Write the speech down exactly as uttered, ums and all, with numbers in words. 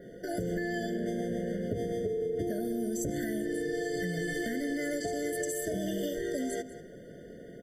Those tights, I never found another chance to say things.